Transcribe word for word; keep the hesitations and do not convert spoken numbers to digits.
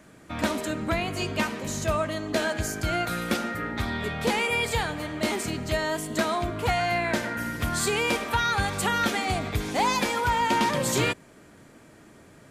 Comes to brains, he got the short end of the stick. But Katie's young and man, she just don't care. She'd follow Tommy anywhere. She